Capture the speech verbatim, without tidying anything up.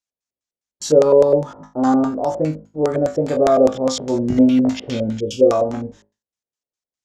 So um, I think we're gonna think about a possible name change as well. And